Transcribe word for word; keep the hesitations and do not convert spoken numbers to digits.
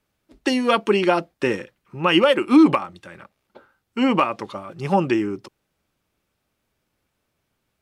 っていうアプリがあって、まあいわゆる Uber みたいな、Uber とか日本でいうと